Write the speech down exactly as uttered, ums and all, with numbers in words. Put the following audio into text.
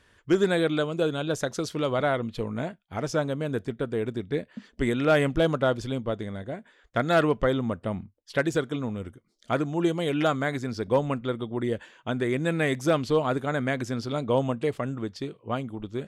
விருதுநகரில் வந்து அது நல்லா சக்ஸஸ்ஃபுல்லாக வர ஆரம்பித்த உடனே அரசாங்கமே அந்த திட்டத்தை எடுத்துகிட்டு இப்போ எல்லா எம்ப்ளாய்மெண்ட் ஆஃபீஸ்லையும் பார்த்தீங்கன்னாக்கா தன்னார்வ பயிலும் மட்டம் ஸ்டடி சர்க்கிள்னு ஒன்று இருக்குது. அது மூலியமாக எல்லா மேகசின்ஸு கவர்மெண்ட்டில் இருக்கக்கூடிய அந்த என்னென்ன எக்ஸாம்ஸோ அதுக்கான மேகசின்ஸ் எல்லாம் கவர்மெண்ட்டே ஃபண்ட் வச்சு வாங்கி கொடுத்து